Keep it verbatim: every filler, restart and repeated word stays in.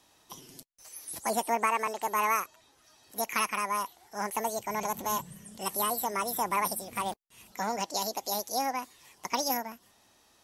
पैसे तोड़ बारह मान लेकर बड़वा देख खड़ा खड़ा बा वो हम समझ गए कोनो लगत बा लतियाई से मारी से बड़वा खींच खा ले कहूं घटियाही पतियाही के होगा पकड़ी के होगा